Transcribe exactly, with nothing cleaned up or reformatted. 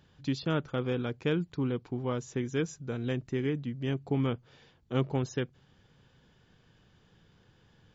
institution à travers laquelle tous les pouvoirs s'exercent dans l'intérêt du bien commun. Un concept